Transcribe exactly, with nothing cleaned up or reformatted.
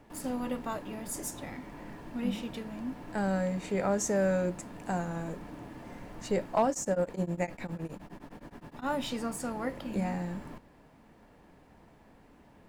So what about your sister? What is she doing? Uh, she also uh, she also in that company. Oh, she's also working. Yeah.